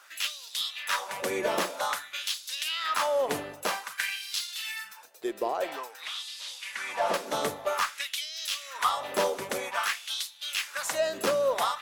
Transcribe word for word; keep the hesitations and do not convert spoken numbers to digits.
Cuidado, te amo, te bailo. Cuidado, te quiero, cuidado, te siento.